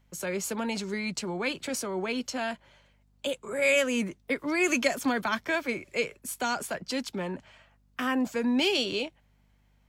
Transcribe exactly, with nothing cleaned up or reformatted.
So if someone is rude to a waitress or a waiter, it really, it really gets my back up. It, it starts that judgment. And for me,